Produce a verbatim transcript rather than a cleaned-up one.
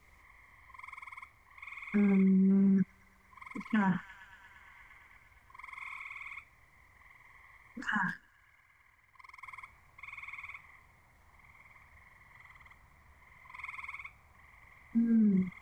อืมค่ะค่ะอืม